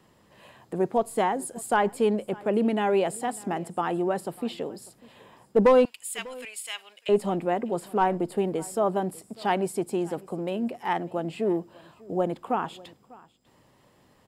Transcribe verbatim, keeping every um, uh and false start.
The report says, citing a preliminary assessment by U S officials, the Boeing seven thirty-seven eight hundred was flying between the southern Chinese cities of Kunming and Gwangju when it crashed.